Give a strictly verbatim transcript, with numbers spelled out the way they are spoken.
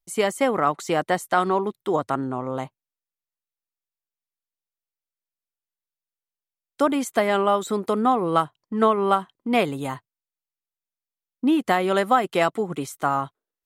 minkälaisia seurauksia tästä on ollut tuotannolle. Todistajan lausunto nolla nolla neljä. Niitä ei ole vaikea puhdistaa.